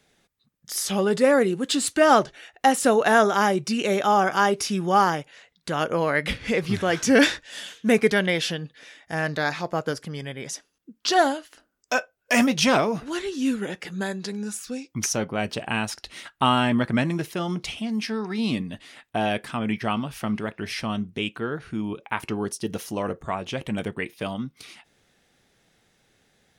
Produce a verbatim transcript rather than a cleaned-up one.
Solidarity, which is spelled S O L I D A R I T Y dot org, if you'd like to make a donation and uh, help out those communities. Jeff? Uh, Amy Jo? What are you recommending this week? I'm so glad you asked. I'm recommending the film Tangerine, a comedy drama from director Sean Baker, who afterwards did The Florida Project, another great film.